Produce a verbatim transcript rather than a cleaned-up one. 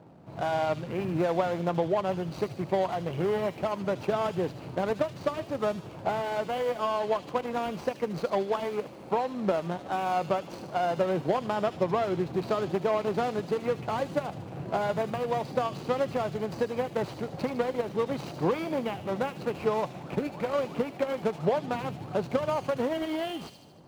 Um, he's uh, wearing number one hundred sixty-four, and here come the Chargers. Now, they've got sight of them. Uh, they are, what, twenty-nine seconds away from them, uh, but uh, there is one man up the road who's decided to go on his own. It's Ilya Kaiser. Uh, they may well start strategizing and sitting up. Their team radios will be screaming at them, that's for sure. Keep going, keep going, because one man has gone off, and here he is.